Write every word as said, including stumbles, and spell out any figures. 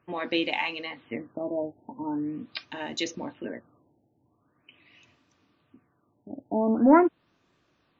more beta agonists instead of um, uh, just more fluid. And more